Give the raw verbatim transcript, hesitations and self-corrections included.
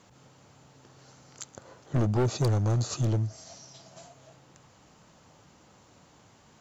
любовь и роман фильм